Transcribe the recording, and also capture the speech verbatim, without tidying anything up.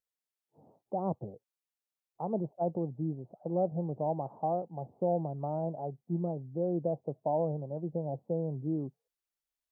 Stop it. I'm a disciple of Jesus. I love him with all my heart, my soul, my mind. I do my very best to follow him in everything I say and do.